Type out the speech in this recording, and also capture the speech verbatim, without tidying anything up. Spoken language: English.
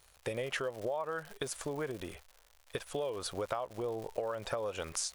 The nature of water is fluidity. It flows without will or intelligence.